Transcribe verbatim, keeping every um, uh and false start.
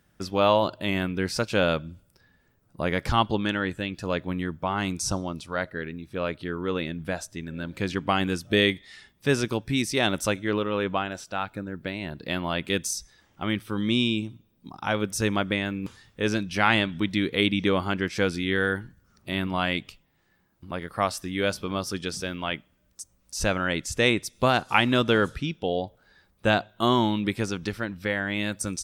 as well, and there's such a like a complimentary thing to like when you're buying someone's record and you feel like you're really investing in them because you're buying this big physical piece. Yeah, and it's like you're literally buying a stock in their band. And like it's, I mean, for me, I would say my band isn't giant. We do eighty to one hundred shows a year and like like across the U S, but mostly just in like seven or eight states. But I know there are people that own, because of different variants and